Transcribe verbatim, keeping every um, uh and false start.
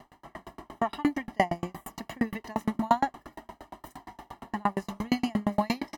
for a hundred days to prove it doesn't work. And I was really annoyed